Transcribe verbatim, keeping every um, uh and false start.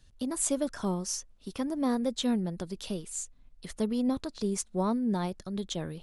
In a civil cause, he can demand adjournment of the case, if there be not at least one knight on the jury.